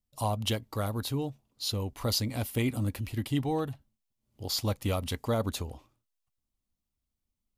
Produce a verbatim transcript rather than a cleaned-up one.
object grabber tool. So pressing F eight on the computer keyboard will select the object grabber tool.